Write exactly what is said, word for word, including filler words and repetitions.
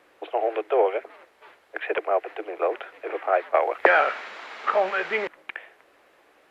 Ons nog honderd door, hè? Ik zit ook maar op het dummy load. Even op high power. Ja, gewoon het ding.